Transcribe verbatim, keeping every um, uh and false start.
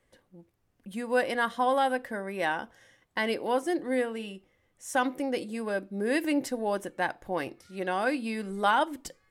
you were in a whole other career and it wasn't really something that you were moving towards at that point. You know, you loved